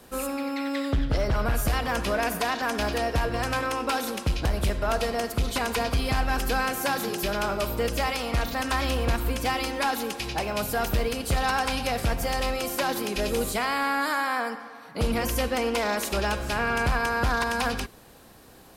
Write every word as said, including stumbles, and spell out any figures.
دلم سردم پر از دردم نده قلب منو بازی منی که با دلت کوکم زدی هر وقت تو حساسی تو نگفته ترین حرف منی مخفی ترین رازی اگه مسافری چرا دیگه خاطره میسازی بگو چند این حس بین عشق و لبخند